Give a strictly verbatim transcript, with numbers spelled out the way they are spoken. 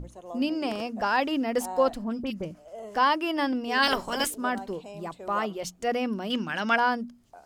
ನಿನ್ನೆ ಗಾಡಿ ನಡಸ್ಕೋತ್ ಹೊಂಟಿದ್ದೆ, ಕಾಗಿ ನನ್ ಮ್ಯಾಲ್ ಹೊಲಸ್ ಮಾಡ್ತು. ಯಪ್ಪಾ ಎಷ್ಟರೇ ಮೈ ಮಳಮಳ ಅಂತ್.